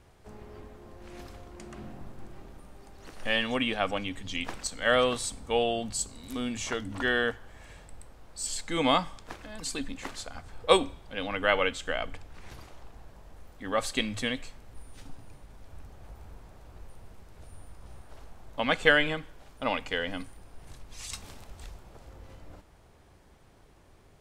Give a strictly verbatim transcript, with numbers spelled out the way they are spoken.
And what do you have on you, Khajiit? Some arrows, some gold, some moon sugar, skooma, and sleeping tree sap. Oh, I didn't want to grab what I just grabbed. Your rough skin tunic. Oh, am I carrying him? I don't want to carry him.